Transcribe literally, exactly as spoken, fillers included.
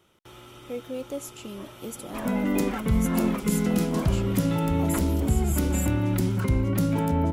Her greatest dream is to unravel the mysteries of natural cosmos.